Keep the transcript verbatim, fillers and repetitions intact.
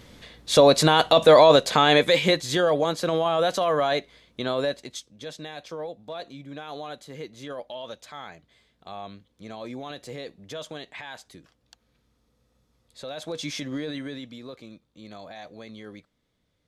So it's not up there all the time. If it hits zero once in a while, that's all right. You know, that's it's just natural, but you do not want it to hit zero all the time. Um, you know, you want it to hit just when it has to. So that's what you should really, really be looking, you know, at when you're